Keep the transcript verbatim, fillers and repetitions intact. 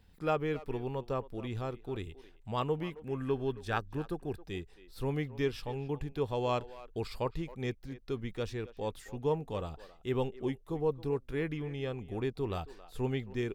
ক্লাবের প্রবণতা পরিহার করে মানবিক মূল্যবোধ জাগ্রত করতে, শ্রমিকদের সংগঠিত হওয়ার ও সঠিক নেতৃত্ব বিকাশের পথ সুগম করা এবং ঐক্যবদ্ধ ট্রেড ইউনিয়ন গড়ে তোলা শ্রমিকদের